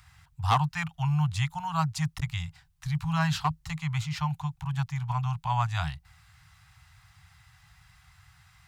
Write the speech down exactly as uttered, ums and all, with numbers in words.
ভারতের অন্য যে কোনো রাজ্যের থেকে ত্রিপুরায় সব থেকে বেশি সংখ্যক প্রজাতির বাঁদর পাওয়া যায়।